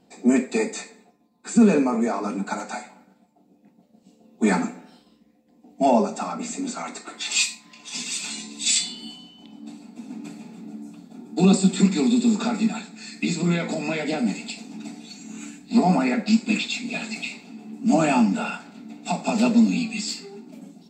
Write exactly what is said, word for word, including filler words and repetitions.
Müddet, Kızıl Elma rüyalarını Karatay. Uyanın. Moğol'a tabisiniz artık. Burası Türk yurdudur kardinal. Biz buraya konmaya gelmedik. Roma'ya gitmek için geldik. Noyan'da, Papa'da bunu iyi biz.